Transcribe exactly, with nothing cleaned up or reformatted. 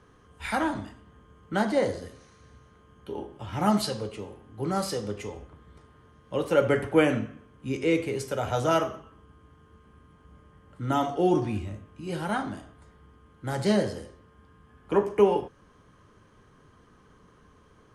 हराम है, नाजायज़ है। तो हराम से बचो, गुनाह से बचो। और इस तरह बिटकॉइन ये एक है, इस तरह हज़ार नाम और भी हैं, ये हराम है, नाजायज़ है। क्रिप्टो